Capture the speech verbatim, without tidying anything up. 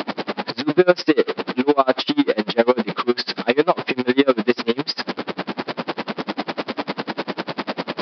Zubir said, Loh Ah Chee and Gerald De Cruz. Are you not familiar with these names?